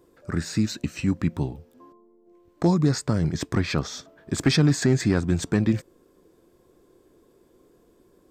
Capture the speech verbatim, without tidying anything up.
receives a few people. Paul Biya's time is precious, especially since he has been spending